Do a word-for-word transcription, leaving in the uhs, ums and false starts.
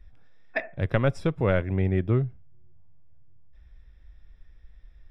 Ouais. Euh, comment tu fais pour arrimer les deux?